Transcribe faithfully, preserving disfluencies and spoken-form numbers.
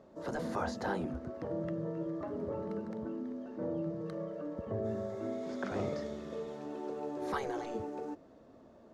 for the first time. It's great. Finally.